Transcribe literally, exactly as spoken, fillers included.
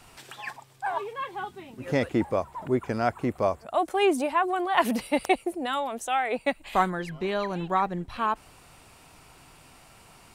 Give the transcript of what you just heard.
Oh, you're not helping. We can't keep up. We cannot keep up. Oh, please, do you have one left? No, I'm sorry. Farmers Bill and Robin Pop